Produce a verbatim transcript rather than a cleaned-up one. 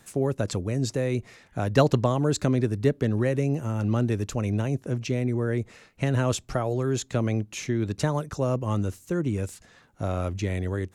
fourth. That's a Wednesday. Uh, Delta Bombers coming to the Dip in Reading on Monday, the twenty-ninth of January. Henhouse Prowlers coming to the Talent Club on the thirtieth of January.